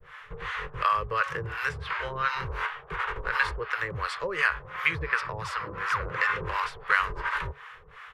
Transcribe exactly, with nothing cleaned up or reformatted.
Uh, but in this one, I missed what the name was. Oh yeah, music is awesome in, this, in the Boss Browns.